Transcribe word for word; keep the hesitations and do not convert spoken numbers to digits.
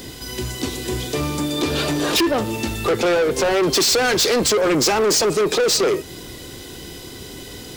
Quickly over time to search into or examine something closely.